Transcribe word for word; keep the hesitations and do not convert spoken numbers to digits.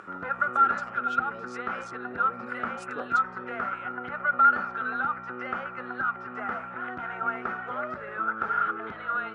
Everybody's gonna love today, gonna love today, gonna love today. Everybody's gonna love today, gonna love today. Any way you want to, any way